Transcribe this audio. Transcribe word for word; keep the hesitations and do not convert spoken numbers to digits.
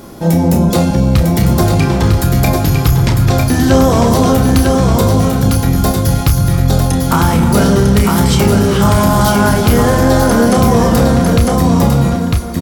Lord, Lord, I will lift you higher, Lord, Lord.